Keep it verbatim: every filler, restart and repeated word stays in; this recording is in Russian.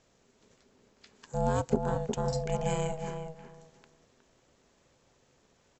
Антон Беляев.